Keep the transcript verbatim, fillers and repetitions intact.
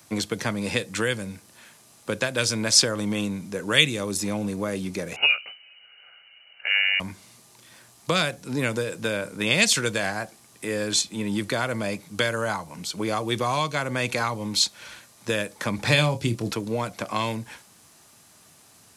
It's becoming a hit driven, but that doesn't necessarily mean that radio is the only way you get a hit. Um, but you know, the, the, the answer to that is, you know, you've got to make better albums. We all, we've all got to make albums that compel people to want to own